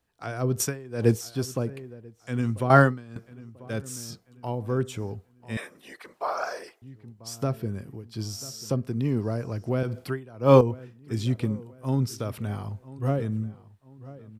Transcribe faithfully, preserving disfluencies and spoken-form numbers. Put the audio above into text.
I, I would say that it's just like an environment that's all virtual, and you can buy stuff in it, which is something new, right? Like Web three point oh is you can own stuff now, right? And